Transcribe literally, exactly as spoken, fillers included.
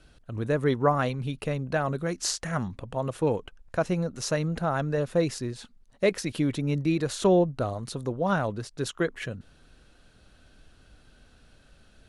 and with every rhyme he came down a great stamp upon a foot, cutting at the same time their faces, executing indeed a sword dance of the wildest description.